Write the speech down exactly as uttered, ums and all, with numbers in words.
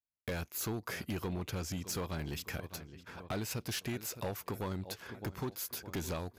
Erzog ihre Mutter sie zur Reinlichkeit. Alles hatte stets aufgeräumt, geputzt, gesaugt